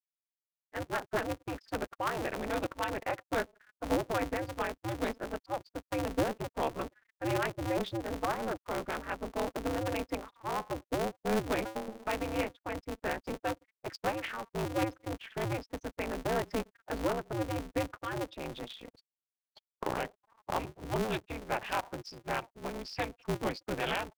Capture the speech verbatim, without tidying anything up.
And that, that speaks to the climate. And we know the climate experts have also identified food waste as a top sustainability problem. And the United Nations Environment Programme has a goal of eliminating half of all food waste by the year twenty thirty. So explain how food waste contributes to sustainability as well as some of these big climate change issues. Correct. Um, one of the things that happens is that when we send food waste to the landfill,